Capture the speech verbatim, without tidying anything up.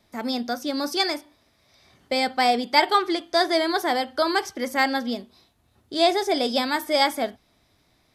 pensamientos y emociones. Pero para evitar conflictos debemos saber cómo expresarnos bien. Y eso se le llama ser asertivo.